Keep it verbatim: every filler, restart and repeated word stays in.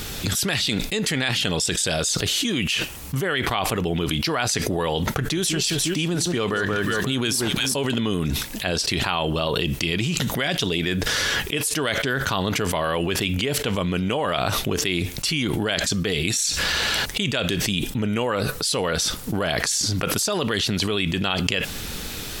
smashing international success, a huge, very profitable movie, Jurassic World. Producer Steven Spielberg, he was, he was over the moon as to how well it did. He congratulated its director, Colin Trevorrow, with a gift of a menorah with a T-Rex base. He dubbed it the Menorahsaurus Rex, but the celebrations really did not get